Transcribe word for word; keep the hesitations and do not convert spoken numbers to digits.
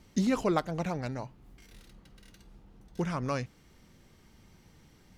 ไอ้เหี้ยคนรักกันเขาทำงั้นเหรอกูถามหน่อย